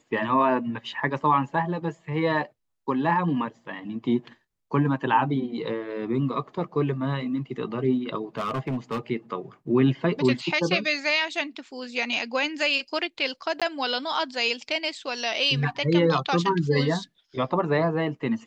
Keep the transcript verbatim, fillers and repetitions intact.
يعني هو مفيش حاجة طبعا سهلة، بس هي كلها ممارسة. يعني انت كل ما تلعبي آه، بينج اكتر، كل ما ان انت تقدري او تعرفي مستواك يتطور. والفي... والفكرة بتتحسب بقى ازاي عشان تفوز؟ يعني اجوان زي كرة القدم، ولا نقط زي التنس، ولا ايه؟ لا، محتاج هي كام نقطة عشان يعتبر زيها تفوز؟ يعتبر زيها زي التنس.